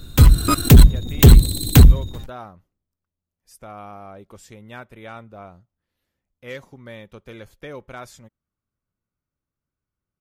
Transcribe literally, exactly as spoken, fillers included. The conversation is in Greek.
Γιατί εδώ κοντά στα είκοσι εννιά τριάντα έχουμε το τελευταίο πράσινο